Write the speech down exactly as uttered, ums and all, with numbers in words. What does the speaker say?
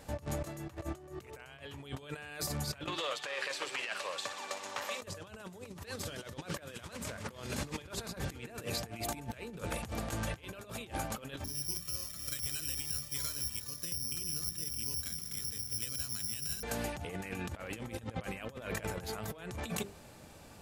¿Qué tal? Muy buenas. Saludos de Jesús Villajos. Fin de semana muy intenso en la comarca de La Mancha, con numerosas actividades de distinta índole. Enología, con el concurso regional de vinos Tierra del Quijote, Mil no te equivocan, que se celebra mañana en el pabellón Vicente Paniagua de Alcázar de San Juan y que